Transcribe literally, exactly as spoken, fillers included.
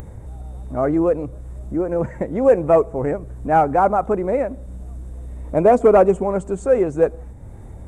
Or you wouldn't, you wouldn't, you wouldn't vote for him. Now, God might put him in. And that's what I just want us to see, is that